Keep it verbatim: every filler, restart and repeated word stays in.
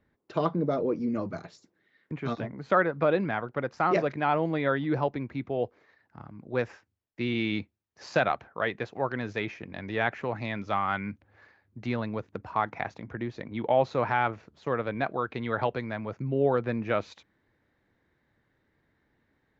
talking about what you know best. Interesting. Um, Sorry to butt in, Maverick, but it sounds yeah. like not only are you helping people um, with the setup, right, this organization and the actual hands-on dealing with the podcasting, producing, you also have sort of a network, and you are helping them with more than just